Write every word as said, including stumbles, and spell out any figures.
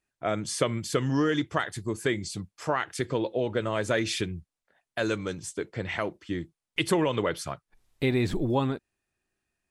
um, some, some really practical things, some practical organization elements that can help you. It's all on the website. It is one